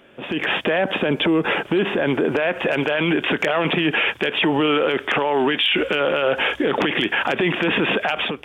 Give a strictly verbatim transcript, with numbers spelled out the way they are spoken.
six steps and to this and that, and then it's a guarantee that you will uh, grow rich uh, uh, quickly. I think this is absolute